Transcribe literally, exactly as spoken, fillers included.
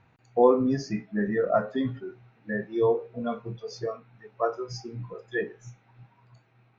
Allmusic le dio a "Twinkle" le dio una puntuación de cuatro de cinco estrellas.